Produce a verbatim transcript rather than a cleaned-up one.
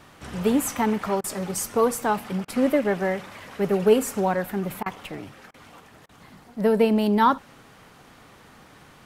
These chemicals are disposed of into the river with the wastewater from the factory. Though they may not